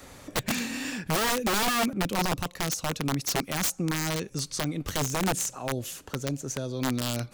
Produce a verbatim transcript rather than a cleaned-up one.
Wir nehmen mit unserem Podcast heute nämlich zum ersten Mal sozusagen in Präsenz auf. Präsenz ist ja so ein